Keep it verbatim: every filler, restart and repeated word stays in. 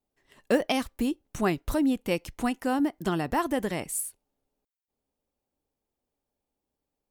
e r p point premier tech point com dans la barre d'adresse.